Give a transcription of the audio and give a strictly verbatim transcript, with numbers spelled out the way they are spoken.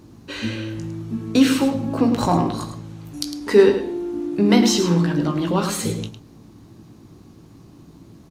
Il faut comprendre que même si vous vous regardez dans le miroir, c'est